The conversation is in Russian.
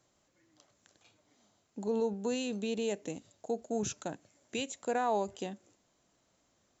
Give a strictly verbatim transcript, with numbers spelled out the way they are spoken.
голубые береты кукушка петь караоке